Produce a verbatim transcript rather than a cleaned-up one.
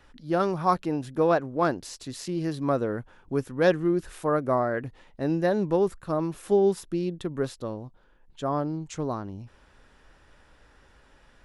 Young Hawkins go at once to see his mother, with Redruth for a guard, and then both come full speed to Bristol. John Trelawney.